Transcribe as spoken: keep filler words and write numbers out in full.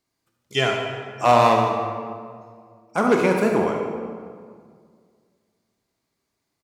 Yeah. Um, I really can't think of one.